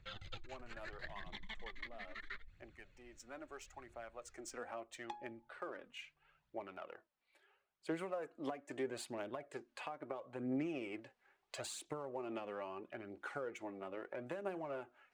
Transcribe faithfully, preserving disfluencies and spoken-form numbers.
one another on toward love and good deeds. And then in verse twenty-five, let's consider how to encourage one another. So here's what I'd like to do this morning. I'd like to talk about the need to spur one another on and encourage one another. And then I want to